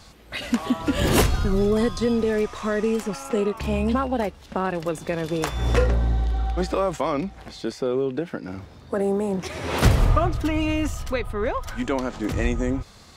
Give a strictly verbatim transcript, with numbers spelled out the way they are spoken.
The legendary parties of Slater King. Not what I thought it was gonna be. We still have fun. It's just a little different now. What do you mean? Phones, please. Wait, for real? You don't have to do anything.